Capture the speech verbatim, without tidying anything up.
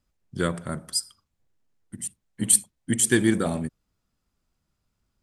Cevap karpuz. Üç, üç, üçte bir devam